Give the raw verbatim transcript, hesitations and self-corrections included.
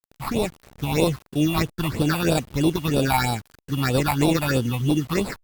que es un expresionado de los políticos de la primavera negra del dos mil tres,